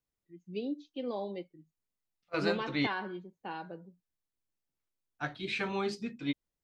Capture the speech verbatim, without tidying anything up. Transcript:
vinte quilômetros Fazendo numa trilha. tarde de sábado. Aqui chamam isso de trilha.